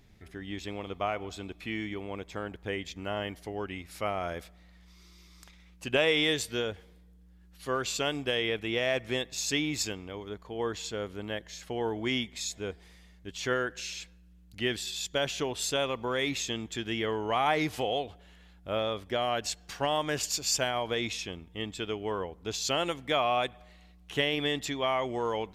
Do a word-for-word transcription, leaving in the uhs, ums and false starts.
If you're using one of the Bibles in the pew, you'll want to turn to page nine forty-five. Today is the first Sunday of the Advent season. Over the course of the next four weeks, the, the church gives special celebration to the arrival of God's promised salvation into the world. The Son of God came into our world